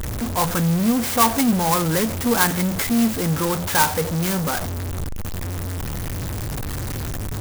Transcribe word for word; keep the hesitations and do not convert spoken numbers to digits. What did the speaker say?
of a new shopping mall led to an increase in road traffic nearby.